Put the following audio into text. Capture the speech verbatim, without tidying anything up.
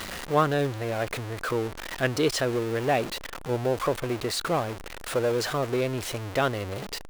One only I can recall, and it I will relate, or more properly describe, for there was hardly anything done in it.